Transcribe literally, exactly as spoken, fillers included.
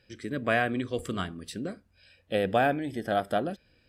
Bayern Münih Hoffenheim maçında. E, Bayern Münihli taraftarlar